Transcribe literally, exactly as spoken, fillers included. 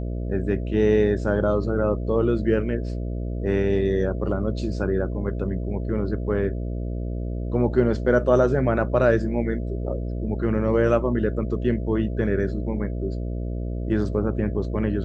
es de que es sagrado, sagrado todos los viernes, eh, por la noche salir a comer también como que uno se puede, como que uno espera toda la semana para ese momento, ¿sabes? Como que uno no ve a la familia tanto tiempo y tener esos momentos y esos pasatiempos con ellos